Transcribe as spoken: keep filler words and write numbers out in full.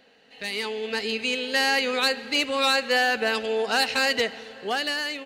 فيومئذ لا يعذب عذابه أحد ولا